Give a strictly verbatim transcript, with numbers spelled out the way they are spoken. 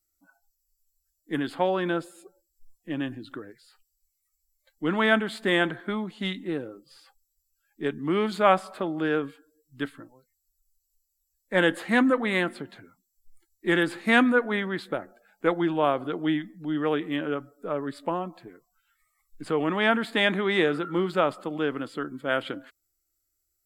in His holiness and in His grace. When we understand who He is, it moves us to live differently. And it's Him that we answer to. It is Him that we respect, that we love, that we, we really uh, uh, respond to. So when we understand who He is, it moves us to live in a certain fashion.